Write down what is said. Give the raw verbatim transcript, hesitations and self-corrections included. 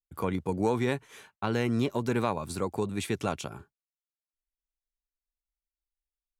Coli po głowie, ale nie oderwała wzroku od wyświetlacza.